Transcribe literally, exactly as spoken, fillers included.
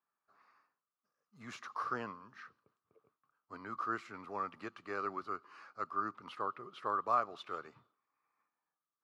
used to cringe when new Christians wanted to get together with a, a group and start to start a Bible study.